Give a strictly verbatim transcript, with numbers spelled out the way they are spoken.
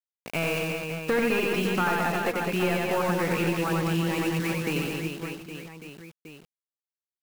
A, thirty-eight D five F six B F four eighty-one D ninety-three C.